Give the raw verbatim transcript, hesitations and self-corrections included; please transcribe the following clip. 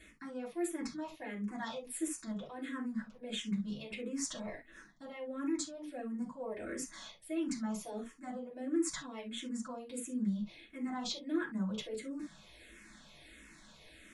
I therefore said to my friend that I insisted on having her permission to be introduced to her, and I wandered to and fro in the corridors, saying to myself that in a moment's time she was going to see me, and that I should not know which way to look.